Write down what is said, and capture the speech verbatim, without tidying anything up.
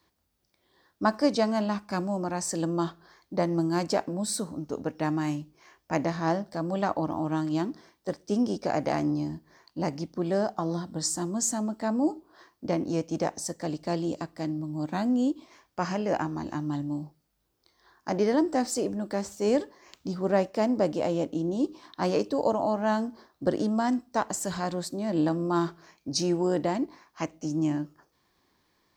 Maka janganlah kamu merasa lemah dan mengajak musuh untuk berdamai, padahal kamulah orang-orang yang tertinggi keadaannya. Lagi pula Allah bersama-sama kamu dan ia tidak sekali-kali akan mengurangi pahala amal-amalmu. Di dalam tafsir Ibnu Katsir dihuraikan bagi ayat ini, ayat itu orang-orang beriman tak seharusnya lemah jiwa dan hatinya.